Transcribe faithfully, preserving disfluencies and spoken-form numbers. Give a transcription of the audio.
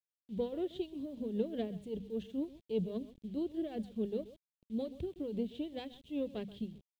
বড় সিংহ হল রাজ্যের পশু এবং দুধরাজ হল মধ্যপ্রদেশের রাষ্ট্রীয় পাখি।